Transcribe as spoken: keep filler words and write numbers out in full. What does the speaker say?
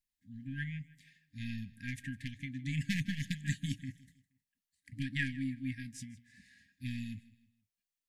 ordering uh, after talking to Dino on the, but yeah, we, we had some uh,